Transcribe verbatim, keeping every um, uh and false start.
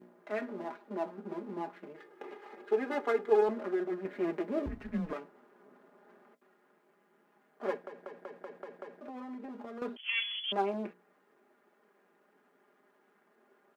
and mark, mark, mark, mark series. So these are five programs available with C A T again, which you can join. Right. Program you can follow nine.